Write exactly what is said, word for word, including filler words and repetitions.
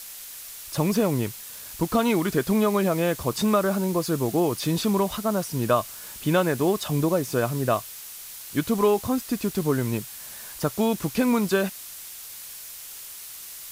정세영님, 북한이 우리 대통령을 향해 거친 말을 하는 것을 보고 진심으로 화가 났습니다. 비난에도 정도가 있어야 합니다. 유튜브로 컨스티튜트 볼륨님, 자꾸 북핵 문제